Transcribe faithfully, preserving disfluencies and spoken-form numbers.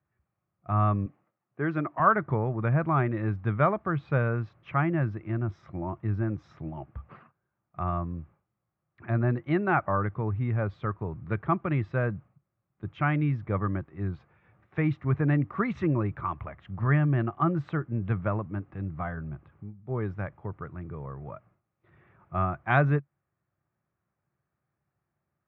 Um, there's an article where the headline is "Developer Says China is in a slump." Is in slump. Um, and then in that article, he has circled the company said the Chinese government is faced with an increasingly complex, grim, and uncertain development environment. Boy, is that corporate lingo or what? Uh, as it